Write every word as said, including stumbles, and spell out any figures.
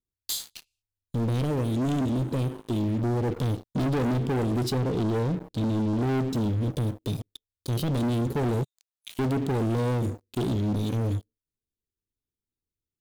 Barawa nyani mapat tim buru pat ma jo mapol gicito iye ka neno lee tim mapat pat kaka dano kulu gipole ki i barawa.